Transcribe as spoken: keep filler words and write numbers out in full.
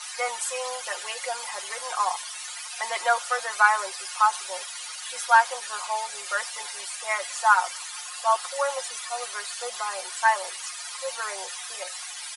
Then, seeing that Wakeham had ridden off, and that no further violence was possible, she slackened her hold and burst into hysteric sobs, while poor Missus Tulliver stood by in silence, quivering with fear.